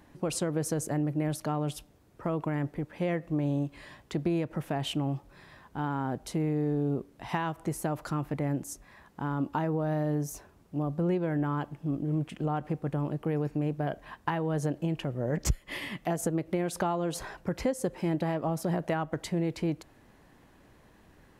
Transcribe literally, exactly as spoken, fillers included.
Support Services and McNair Scholars Program prepared me to be a professional, uh, to have the self-confidence. Um, I was, well, believe it or not, a lot of people don't agree with me, but I was an introvert. As a McNair Scholars participant, I have also had the opportunity to